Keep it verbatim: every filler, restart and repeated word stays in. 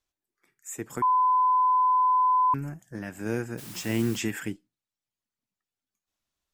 Ses premiers la veuve Jane Jeffrey.